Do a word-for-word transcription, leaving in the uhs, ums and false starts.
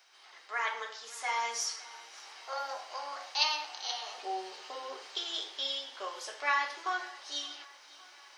Brad Monkey says, oh, oh, eh, eh. Oh, oh, ee, ee, goes a Brad Monkey.